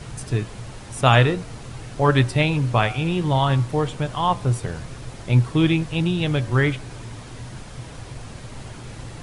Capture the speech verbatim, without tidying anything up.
cited or detained by any law enforcement officer, including any immigration